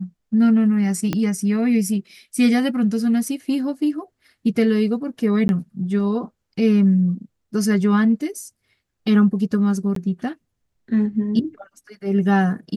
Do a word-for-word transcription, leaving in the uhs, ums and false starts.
No, no, no, y así, y así obvio, y si, si ellas de pronto son así, fijo, fijo, y te lo digo porque, bueno, yo, em, o sea, yo antes era un poquito más gordita y Ujú. ahora estoy delgada,